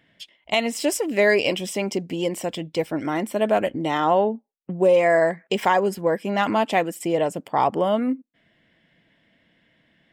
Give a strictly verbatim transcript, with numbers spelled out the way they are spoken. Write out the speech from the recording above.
And it's just very interesting to be in such a different mindset about it now, where if I was working that much, I would see it as a problem.